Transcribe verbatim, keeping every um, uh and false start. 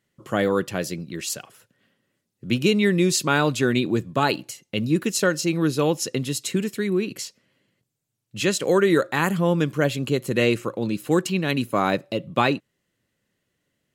prioritizing yourself. Begin your new smile journey with Byte, and you could start seeing results in just two to three weeks. Just order your at-home impression kit today for only fourteen ninety-five at Byte.